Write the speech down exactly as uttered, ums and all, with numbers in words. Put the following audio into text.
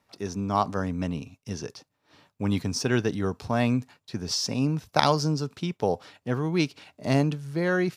is not very many, is it? When you consider that you are playing to the same thousands of people every week, and very